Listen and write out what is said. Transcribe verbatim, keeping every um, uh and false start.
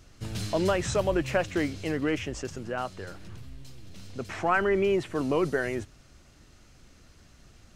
Unlike some other chest rig integration systems out there, the primary means for load bearing is